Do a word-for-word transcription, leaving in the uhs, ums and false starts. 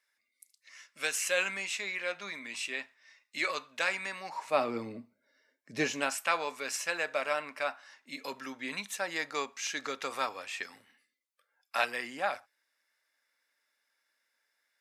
Weselmy się i radujmy się i oddajmy Mu chwałę, gdyż nastało wesele baranka i oblubienica Jego przygotowała się. Ale jak?